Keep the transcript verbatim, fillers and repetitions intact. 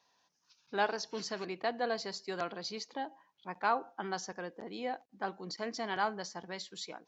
La responsabilitat de la gestió del registre recau en la Secretaria del Consell General de Serveis Socials.